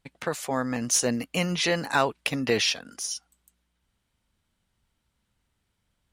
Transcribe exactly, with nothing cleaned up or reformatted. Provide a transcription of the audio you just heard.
performance in engine-out conditions.